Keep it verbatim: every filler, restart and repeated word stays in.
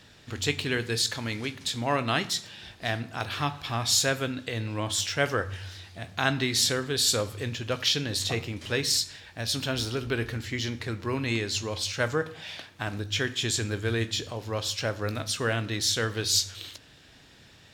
In particular, this coming week, tomorrow night um, at half past seven in Rostrevor. Uh, Andy's service of introduction is taking place. Uh, sometimes there's a little bit of confusion. Kilbrony is Rostrevor, and the church is in the village of Rostrevor, and that's where Andy's service